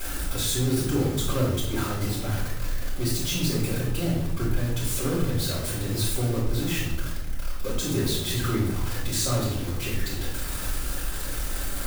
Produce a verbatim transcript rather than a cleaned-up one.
As soon as the door was closed behind his back, Mister Cheesacre again prepared to throw himself into his former position, but to this Missus Greenock decidedly objected.